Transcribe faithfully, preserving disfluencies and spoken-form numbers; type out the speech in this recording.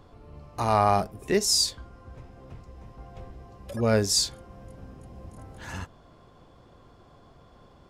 Uh, this was...